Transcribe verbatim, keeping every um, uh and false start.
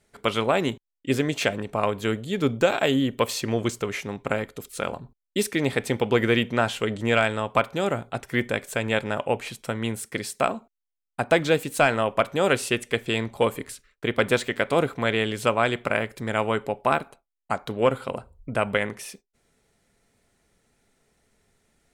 пожеланий и замечаний по аудиогиду, да и по всему выставочному проекту в целом. Искренне хотим поблагодарить нашего генерального партнера, открытое акционерное общество Минск Кристалл, а также официального партнера сеть кофеин Coffex, при поддержке которых мы реализовали проект мировой поп-арт от Уорхола до Бэнкси.